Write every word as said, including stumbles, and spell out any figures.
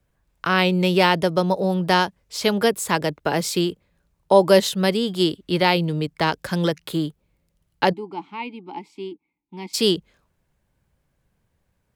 ꯑꯥꯏꯟꯅ ꯌꯥꯗꯕ ꯃꯑꯣꯡꯗ ꯁꯦꯝꯒꯠ ꯁꯥꯒꯠꯄ ꯑꯁꯤ ꯑꯣꯒꯁꯠ ꯃꯔꯤꯒꯤ ꯏꯔꯥꯏ ꯅꯨꯃꯤꯠꯇ ꯈꯪꯂꯛꯈꯤ, ꯑꯗꯨꯒ ꯍꯥꯏꯔꯤꯕ ꯑꯁꯤ ꯉꯁꯤ